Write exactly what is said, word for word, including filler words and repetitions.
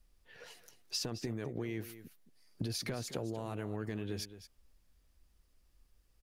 something that we've discussed a lot, and we're going to discuss